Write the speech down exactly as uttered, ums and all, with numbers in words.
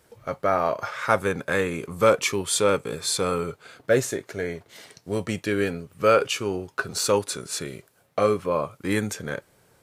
about having a virtual service. So basically we'll be doing virtual consultancy over the internet.